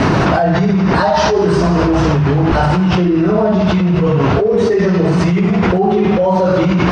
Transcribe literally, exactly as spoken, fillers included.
ali à disposição do consumidor, a fim de que ele não adquira um produto ou que seja nocivo ou que possa vir